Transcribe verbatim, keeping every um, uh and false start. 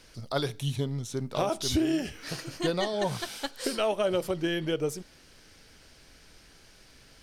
Allergien sind auf dem... Genau. Ich bin auch einer von denen, der das...